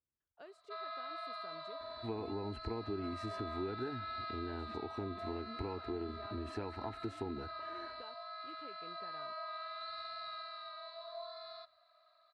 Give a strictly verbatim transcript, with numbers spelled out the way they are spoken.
Waar, waar ons praat oor Jesus se woorde en uh, vanoggend wil ek praat oor om jouself af te sonder.